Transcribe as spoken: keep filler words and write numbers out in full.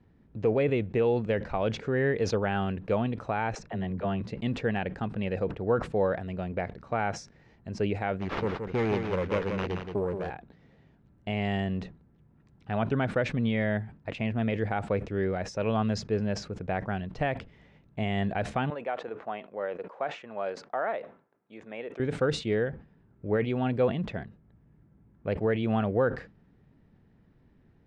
the way they build their college career is around going to class and then going to intern at a company they hope to work for and then going back to class. And so you have these sort of periods that are designated for that. And I went through my freshman year. I changed my major halfway through. I settled on this business with a background in tech. And I finally got to the point where the question was, all right, you've made it through the first year. Where do you want to go intern? Like, where do you want to work?